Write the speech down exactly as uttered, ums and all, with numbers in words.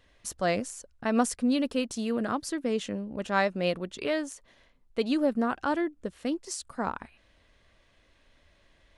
this place, I must communicate to you an observation which I have made, which is, that you have not uttered the faintest cry.